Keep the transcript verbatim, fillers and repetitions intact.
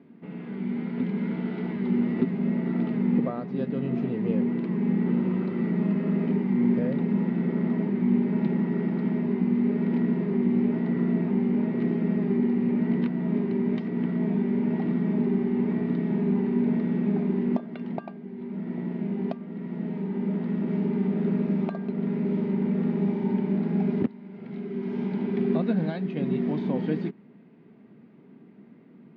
就把它直接丢进去里面 ，OK。然后这很安全，你我手随时。